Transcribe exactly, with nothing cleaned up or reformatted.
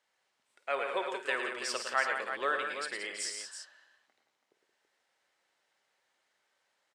I would hope that there would be some kind of a learning experience.